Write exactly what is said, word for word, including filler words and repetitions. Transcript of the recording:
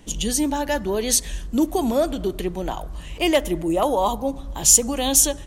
desembargadores no comando do tribunal. Ele atribui ao órgão a segurança